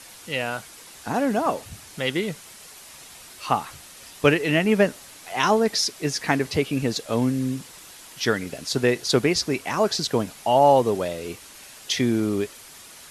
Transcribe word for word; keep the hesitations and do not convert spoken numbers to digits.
Yeah. I don't know. Maybe. Huh. But in any event, Alex is kind of taking his own journey then. So they, so basically Alex is going all the way to